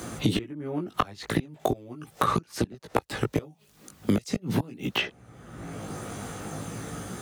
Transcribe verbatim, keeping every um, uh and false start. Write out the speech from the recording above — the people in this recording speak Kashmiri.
ییٚلہِ میون آیِس کرٛیٖم کوٗن کھٕر ژٔلِتھ پتھر پیوٚو مےٚ ژھیٚنۍ وٲنِج